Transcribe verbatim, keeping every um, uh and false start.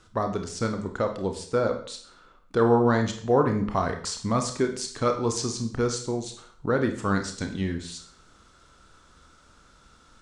by the descent of a couple of steps, there were ranged boarding pikes, muskets, cutlasses, and pistols, ready for instant use.